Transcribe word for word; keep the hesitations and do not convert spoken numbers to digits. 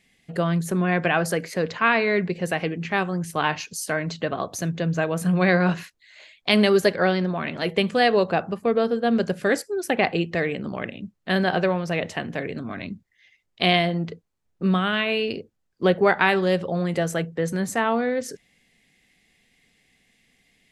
going somewhere, but I was like so tired because I had been traveling slash starting to develop symptoms I wasn't aware of. And it was like early in the morning. Like thankfully I woke up before both of them, but the first one was like at eight thirty in the morning. And the other one was like at ten thirty in the morning. And my, like where I live only does like business hours.